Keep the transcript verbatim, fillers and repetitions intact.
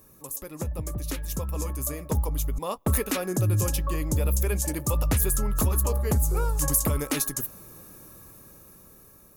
Was Battle Rap, damit ich endlich mal paar Leute sehen, doch komm ich mit Ma. Red rein in deine deutsche Gegend, ja, da fährt dir die Worte, als wärst du ein Kreuzworträtsel. Du bist keine echte Gefahr.